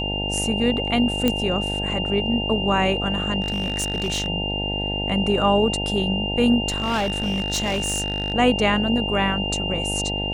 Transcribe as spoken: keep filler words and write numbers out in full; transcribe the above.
Sigurd and Frithjof had ridden away on a hunting expedition, and the old king, being tired from the chase, lay down on the ground to rest